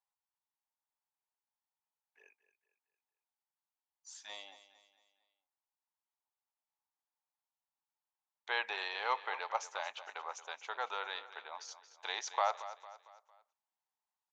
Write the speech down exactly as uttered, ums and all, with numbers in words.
Sim. Perdeu, perdeu bastante, perdeu bastante jogador aí, perdeu uns três, quatro.